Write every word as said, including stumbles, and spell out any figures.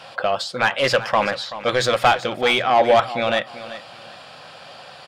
podcast, and that is a promise because of the fact that we are working on it